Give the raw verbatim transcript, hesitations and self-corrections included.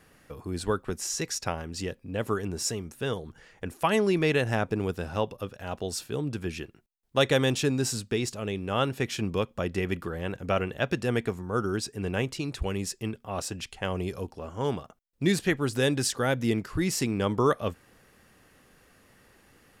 who he's worked with six times yet never in the same film, and finally made it happen with the help of Apple's film division. Like I mentioned, this is based on a non-fiction book by David Grann about an epidemic of murders in the nineteen twenties in Osage County, Oklahoma. Newspapers then described the increasing number of